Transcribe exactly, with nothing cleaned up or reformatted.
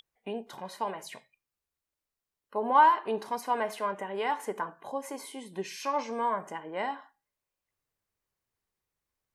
une transformation. Pour moi, une transformation intérieure, c'est un processus de changement intérieur